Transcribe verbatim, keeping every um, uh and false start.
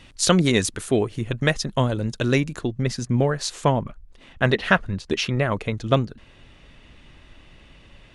Some years before, he had met in Ireland a lady called Missus Morris Farmer, and it happened that she now came to London.